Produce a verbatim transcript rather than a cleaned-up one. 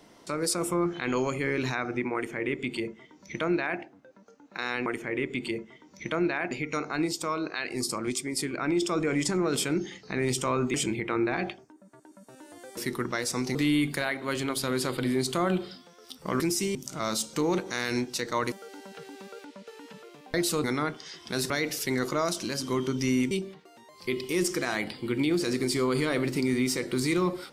service offer, and over here you'll have the modified A P K. Hit on that and modified A P K. Hit on that, hit on uninstall and install, which means you'll uninstall the original version and install the version. Hit on that. If you could buy something, the cracked version of Service Offer is installed. Or you can see uh, store and check out. Right, so or not. Let's write finger crossed. Let's go to the. It is cracked. Good news. As you can see over here, everything is reset to zero.